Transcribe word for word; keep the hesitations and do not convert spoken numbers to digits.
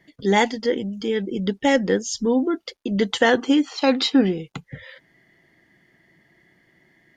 It led the Indian independence movement in the twentieth century.